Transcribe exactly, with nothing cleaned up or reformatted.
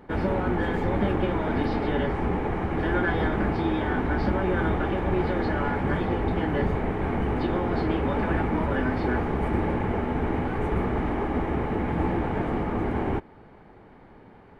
車窓安全総点検を実施中です。線路内や立ち入りや発車間際の駆け込み乗車は大変危険です。事故防止にご協力をお願いします。